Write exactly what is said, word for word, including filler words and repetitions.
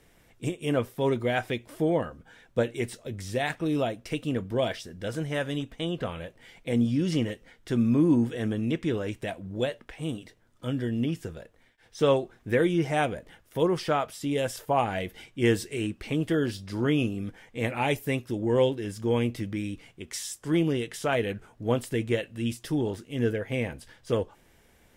in a photographic form. But it's exactly like taking a brush that doesn't have any paint on it and using it to move and manipulate that wet paint underneath of it. So there you have it. Photoshop C S five is a painter's dream, and I think the world is going to be extremely excited once they get these tools into their hands. So